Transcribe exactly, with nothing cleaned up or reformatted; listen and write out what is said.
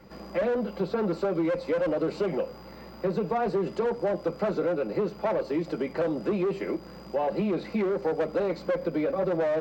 and to send the Soviets yet another signal. His advisors don't want the president and his policies to become the issue, while he is here for what they expect to be an otherwise